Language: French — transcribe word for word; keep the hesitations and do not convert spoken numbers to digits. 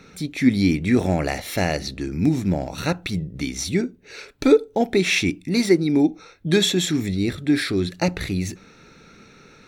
particulier durant la phase de mouvement rapide des yeux, peut empêcher les animaux de se souvenir de choses apprises.